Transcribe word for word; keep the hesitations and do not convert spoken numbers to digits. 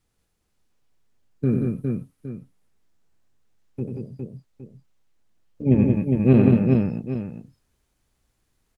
うんうんうんうん。うんうんうんうんうんうんうんうんうん。